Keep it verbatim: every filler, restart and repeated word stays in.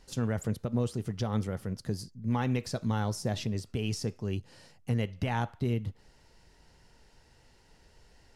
reference, but mostly for John's reference, because my Mix Up Miles session is basically an adapted